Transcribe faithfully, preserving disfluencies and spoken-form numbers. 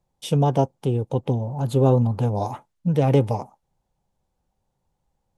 島だっていうことを味わうのでは、であれば、